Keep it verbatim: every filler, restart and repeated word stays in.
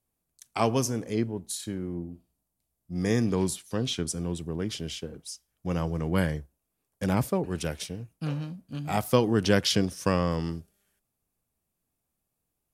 I wasn't able to mend those friendships and those relationships when I went away. And I felt rejection. Mm-hmm, mm-hmm. I felt rejection from